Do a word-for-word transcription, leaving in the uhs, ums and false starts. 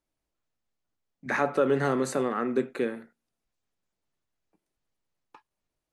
ده حتى منها مثلا عندك.